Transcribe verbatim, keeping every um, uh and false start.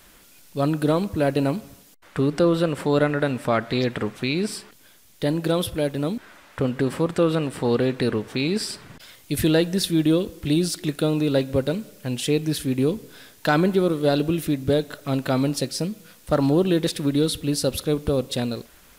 one gram platinum two thousand four hundred forty-eight rupees. ten grams platinum twenty-four thousand four hundred eighty rupees. If you like this video, please click on the like button and share this video. Comment your valuable feedback on comment section. For more latest videos, please subscribe to our channel.